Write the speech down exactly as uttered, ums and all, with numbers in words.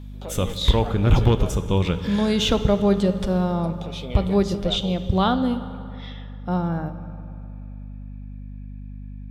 впрок и наработаться тоже. Ну, еще проводят, подводят, точнее, планы,